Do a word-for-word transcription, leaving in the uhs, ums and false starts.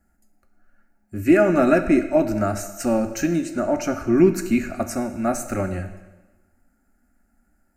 Wie ona lepiej od nas, co czynić na oczach ludzkich, a co na stronie.